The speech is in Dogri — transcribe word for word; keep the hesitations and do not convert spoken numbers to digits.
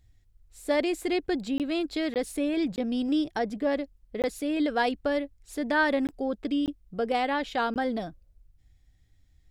सरीसृप जीवें च रसेल जमीनी अजगर, रसेल वाइपर, सधारण कोतरी बगैरा शामल न।